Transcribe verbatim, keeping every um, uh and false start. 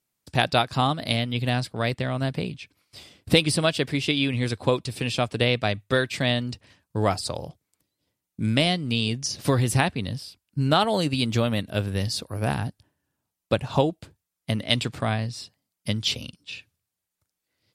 pat dot com, and you can ask right there on that page. Thank you so much. I appreciate you. And here's a quote to finish off the day by Bertrand Russell. Man needs, for his happiness, not only the enjoyment of this or that, but hope and enterprise and change.